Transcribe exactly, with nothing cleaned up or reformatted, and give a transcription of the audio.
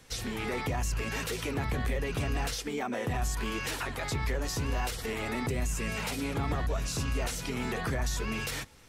They gasping, they cannot compare, they can't match me, I'm at half speed. I got your girl and she laughing and dancing, hanging on my butt, she asking to crash with me.